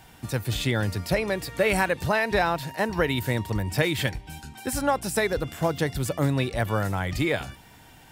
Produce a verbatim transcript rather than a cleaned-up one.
For sheer entertainment, they had it planned out and ready for implementation. This is not to say that the project was only ever an idea.